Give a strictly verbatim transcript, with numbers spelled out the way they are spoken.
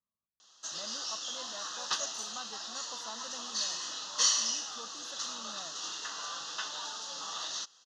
ਮੈਨੂੰ ਆਪਣੇ ਲੈਪਟਾਪ ਤੇ ਫਿਲਮਾਂ ਦੇਖਣਾ ਪਸੰਦ ਨਹੀਂ ਹੈ। ਇਹ ਕਿੰਨੀ ਛੋਟੀ ਸਕਰੀਨ ਹੈ।